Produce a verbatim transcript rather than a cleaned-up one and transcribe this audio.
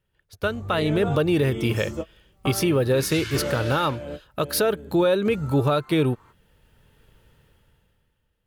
स्तनपायी में बनी रहती है। इसी वजह से इसका नाम अक्सर कोएलमिक गुहा के रूप